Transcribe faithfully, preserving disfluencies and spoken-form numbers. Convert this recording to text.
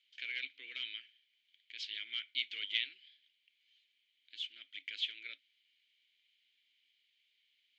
descargar el programa que se llama Hydrogen. Es una aplicación gratuita.